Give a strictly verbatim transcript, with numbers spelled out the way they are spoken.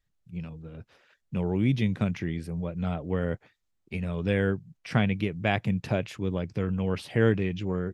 you know, the Norwegian countries and whatnot, where, you know, they're trying to get back in touch with like their Norse heritage, where